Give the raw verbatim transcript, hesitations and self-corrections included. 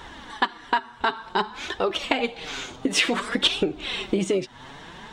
Okay, it's working. These things.